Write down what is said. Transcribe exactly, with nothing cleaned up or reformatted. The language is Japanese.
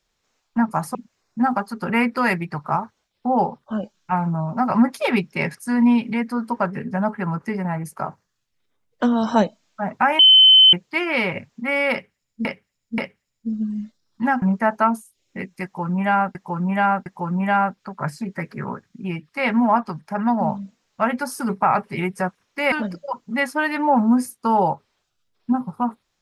なんかそ、なんかちょっと冷凍エビとかを、はい。あの、なんかむきエビって普通に冷凍とかでじゃなくても売ってるじゃないですか。ああ、はい。はい。ああいうの入れて、で、で、で、うん。なんか煮立たせて、こう、ニラ、こう、ニラ、こう、ニラとか椎茸を入れて、もうあと卵、うん。割とすぐパーって入れちゃって、はい。で、それでもう蒸すと、なんかふわ